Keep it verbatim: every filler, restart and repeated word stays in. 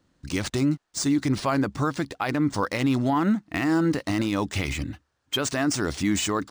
Gifting, so you can find the perfect item for anyone and any occasion. Just answer a few short